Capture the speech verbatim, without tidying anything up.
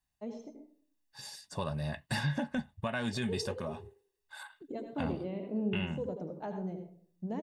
愛して。そうだね。笑う準備しとくわ。やっぱりね、うん、そううん。だと思う。あのね、何